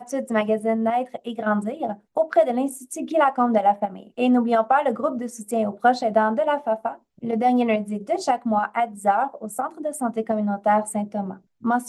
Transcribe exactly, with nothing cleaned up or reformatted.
du magazine Naître et Grandir auprès de l'Institut Guy Lacombe de la famille. Et n'oublions pas le groupe de soutien aux proches aidants de la FAFA, le dernier lundi de chaque mois à dix heures au Centre de santé communautaire Saint-Thomas.